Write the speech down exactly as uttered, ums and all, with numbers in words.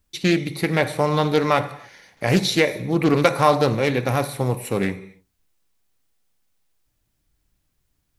İlişkiyi bitirmek, sonlandırmak. Ya hiç ya- bu durumda kaldın mı? Öyle daha somut sorayım.